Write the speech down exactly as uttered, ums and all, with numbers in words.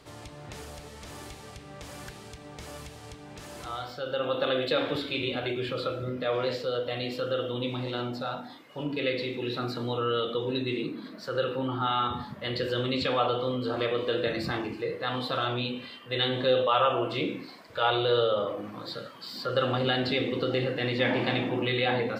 सदर त्याला विचारपूस केली अधिक विश्वासात घेऊन, त्यावेळेस त्यांनी सदर दोन्ही महिलांचा खून केल्याची पोलिसांसमोर कबुली दिली. सदर खून हा त्यांच्या जमिनीच्या वादातून झाल्याबद्दल त्यांनी सांगितले. त्यानुसार आम्ही दिनांक बारा रोजी काल सदर महिलांचे मृतदेह त्यांनी ज्या ठिकाणी पुरलेले आहेत